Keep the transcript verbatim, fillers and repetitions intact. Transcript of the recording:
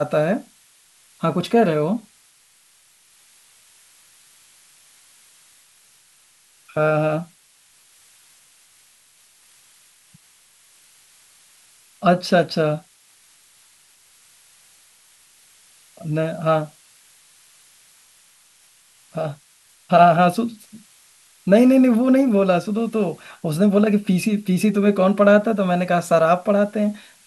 आता है। हाँ, कुछ कह रहे हो? हाँ हाँ। अच्छा अच्छा। न हाँ हाँ हाँ हाँ सु, नहीं नहीं नहीं, वो नहीं बोला, सुनो तो। उसने बोला कि पीसी पीसी तुम्हें कौन पढ़ाता है, तो मैंने कहा सर आप पढ़ाते हैं।